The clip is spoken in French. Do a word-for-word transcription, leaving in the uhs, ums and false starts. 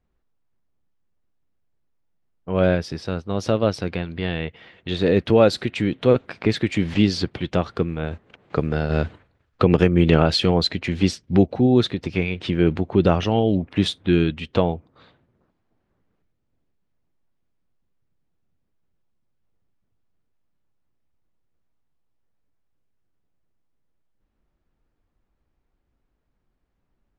Ouais, c'est ça. Non, ça va, ça gagne bien. Et, je sais- et toi, est-ce que tu, toi, qu'est-ce que tu vises plus tard comme, euh, comme, euh, comme rémunération? Est-ce que tu vises beaucoup? Est-ce que tu es quelqu'un qui veut beaucoup d'argent ou plus de, du temps?